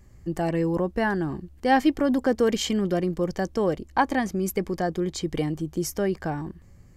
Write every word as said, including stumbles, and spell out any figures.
europeană de a fi producători și nu doar importatori, a transmis deputatul Ciprian Titi Stoica.